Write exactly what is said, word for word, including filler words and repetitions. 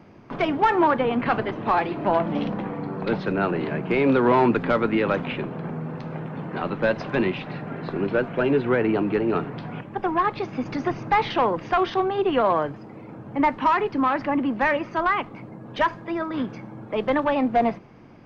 Stay one more day and cover this party for me. Listen, Ellie, I came to Rome to cover the election. Now that that's finished, as soon as that plane is ready, I'm getting on it. But the Roger sisters are special, social meteors. And that party tomorrow is going to be very select. Just the elite. They've been away in Venice